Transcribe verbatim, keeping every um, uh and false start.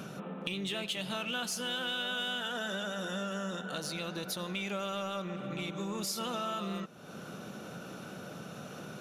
اینجا که هر لحظه از یاد تو میرم میبوسم،